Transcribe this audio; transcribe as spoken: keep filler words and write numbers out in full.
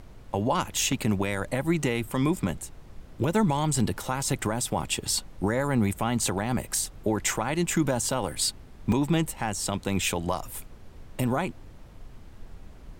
a watch she can wear every day for movement. Whether mom's into classic dress watches, rare and refined ceramics, or tried and true bestsellers, Movement has something she'll love. And right